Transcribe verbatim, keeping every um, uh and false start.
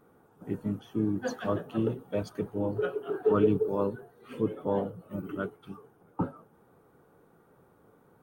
It includes hockey, basketball, volleyball, football and rugby.